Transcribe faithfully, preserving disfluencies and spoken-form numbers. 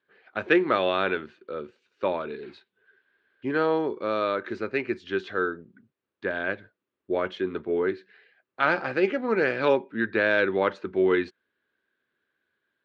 I think my line of of thought is, you know, because I think it's just her dad watching The Boys. I I think I'm gonna help your dad watch The Boys